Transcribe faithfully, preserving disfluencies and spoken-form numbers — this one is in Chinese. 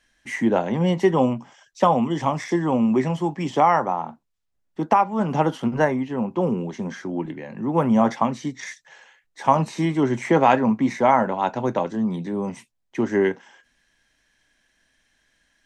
区的，因为这种像我们日常吃这种维生素 B 十二吧，就大部分它都存在于这种动物性食物里边。如果你要长期吃，长期就是缺乏这种 B 十二的话，它会导致你这种就是